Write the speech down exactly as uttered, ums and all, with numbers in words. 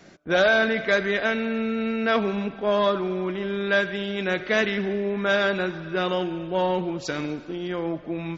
ذلك بأنهم قالوا للذين كرهوا ما نزل الله سنطيعكم